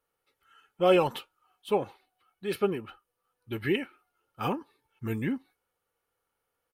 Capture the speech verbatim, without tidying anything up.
Variantes sont disponibles depuis un menu.